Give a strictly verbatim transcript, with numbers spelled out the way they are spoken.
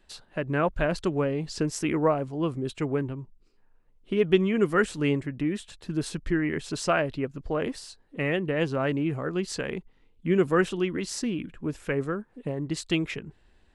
had now passed away since the arrival of Mister Wyndham. He had been universally introduced to the superior society of the place, and, as I need hardly say, universally received with favor and distinction.